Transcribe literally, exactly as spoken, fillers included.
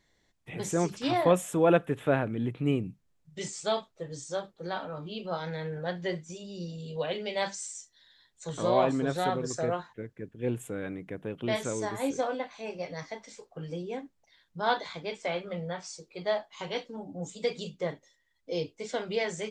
تحسها ما بس دي بتتحفظش ولا بتتفهم الاتنين. بالظبط بالظبط، لا رهيبة. أنا المادة دي وعلم نفس اه، فظاع علم نفس فظاع برضو كانت بصراحة. كانت غلسة، يعني كانت غلسة بس أوي بس. عايزة أقول لك حاجة، أنا أخدت في الكلية بعض حاجات في علم النفس كده، حاجات م- مفيدة جدا. إيه، بتفهم بيها إزاي